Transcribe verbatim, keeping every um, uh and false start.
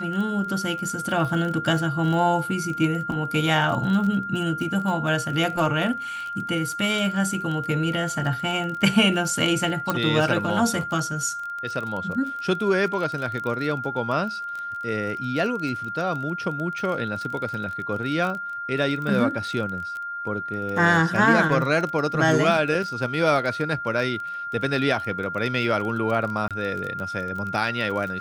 minutos, ahí que estás trabajando en tu casa home office y tienes como que ya unos minutitos como para salir a correr y te despejas y como que miras a la gente, no sé, y sales por Sí, tu es barrio y conoces hermoso. cosas. Es hermoso. Ujú. Yo tuve épocas en las que corría un poco más eh, y algo que disfrutaba mucho, mucho en las épocas en las que corría era irme de Ujú. vacaciones. Porque salía a Ajá, correr por otros vale. lugares, o sea, me iba de vacaciones por ahí, depende del viaje, pero por ahí me iba a algún lugar más de, de, no sé, de montaña y bueno,